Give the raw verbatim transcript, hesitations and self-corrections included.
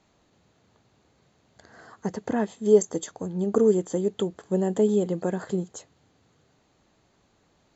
отправь весточку не грузится youtube вы надоели барахлить